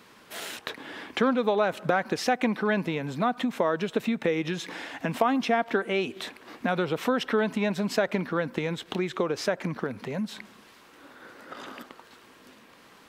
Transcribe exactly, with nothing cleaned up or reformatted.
Turn to the left, back to Second Corinthians, not too far, just a few pages, and find chapter eight. Now there's a First Corinthians and Second Corinthians. Please go to Second Corinthians.